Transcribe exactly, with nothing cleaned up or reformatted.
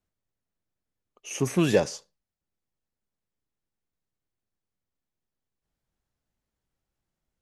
Susuz yaz.